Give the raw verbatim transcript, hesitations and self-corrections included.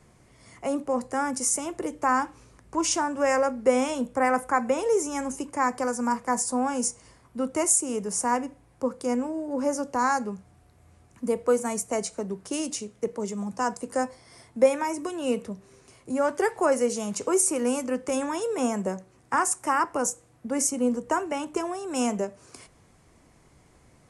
É importante sempre estar puxando ela bem, para ela ficar bem lisinha, não ficar aquelas marcações do tecido, sabe? Porque no resultado, depois na estética do kit, depois de montado, fica bem mais bonito. E outra coisa, gente, os cilindros têm uma emenda. As capas dos cilindros também têm uma emenda.